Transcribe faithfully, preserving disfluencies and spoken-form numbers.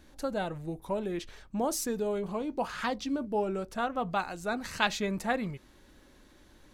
تا در وکالش ما صداهایی با حجم بالاتر و بعضن خشنتری می